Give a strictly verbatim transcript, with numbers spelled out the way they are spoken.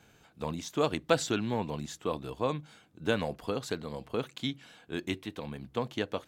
dans l'histoire, et pas seulement dans l'histoire de Rome, d'un empereur, celle d'un empereur qui euh, était en même temps, qui appartenait